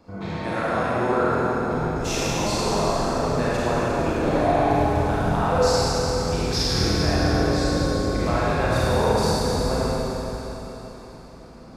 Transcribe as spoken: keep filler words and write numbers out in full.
And our life work should also offer a mentor to people on how to be extreme boundaries. We find the best roles